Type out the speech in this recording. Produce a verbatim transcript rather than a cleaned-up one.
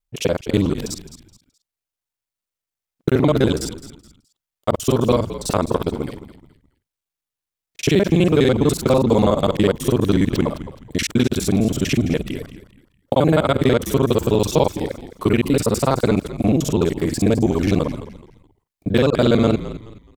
C'è il per nome dell'est, absurdo sam protiv njih. Šeit mīlībai būs kalbama apie absurdu jutimą, išplitusi mūsų šimtmetyje, o ne apie absurdo filosofiją, kuri tiesą sakant mūsų laikais nebuvo žinoma. Dėl elementų,